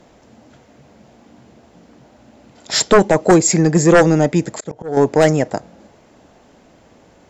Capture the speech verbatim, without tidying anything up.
что такое сильногазированый напиток в трухлявая планета